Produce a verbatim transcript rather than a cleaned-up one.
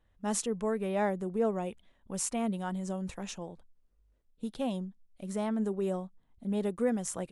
Master Bourgaillard, the wheelwright, was standing on his own threshold. He came, examined the wheel, and made a grimace like